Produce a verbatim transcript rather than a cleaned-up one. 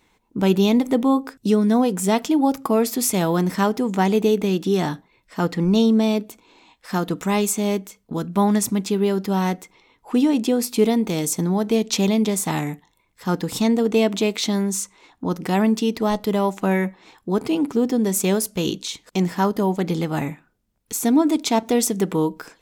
By the end of the book, you'll know exactly what course to sell and how to validate the idea, how to name it, how to price it, what bonus material to add, who your ideal student is and what their challenges are, how to handle their objections, what guarantee to add to the offer, what to include on the sales page, and how to over-deliver. Some of the chapters of the book